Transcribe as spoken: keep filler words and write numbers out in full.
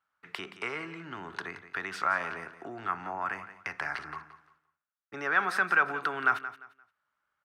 che Egli nutre per Israele un amore eterno. Quindi abbiamo sempre avuto una